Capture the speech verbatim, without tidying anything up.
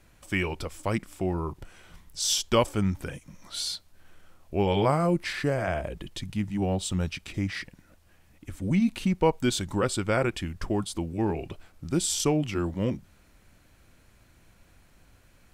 field to fight for stuff and things. We'll allow Chad to give you all some education. If we keep up this aggressive attitude towards the world, this soldier won't